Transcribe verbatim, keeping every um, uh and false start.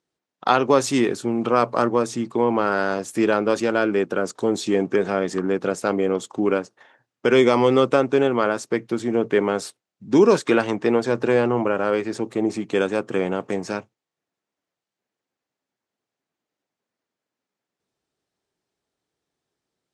Algo así, es un rap, algo así como más tirando hacia las letras conscientes, a veces letras también oscuras, pero digamos no tanto en el mal aspecto, sino temas duros que la gente no se atreve a nombrar a veces o que ni siquiera se atreven a pensar.